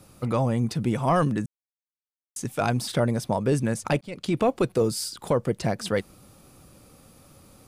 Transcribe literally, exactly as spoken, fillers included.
are going to be harmed. If I'm starting a small business, I can't keep up with those corporate texts, right?